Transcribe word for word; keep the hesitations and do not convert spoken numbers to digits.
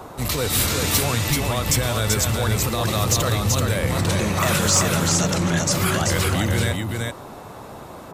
Cliff, Cliff, join Pete Montana in this morning phenomenon starting Monday. Don't ever sit on Southern Ransom. And if you can, you can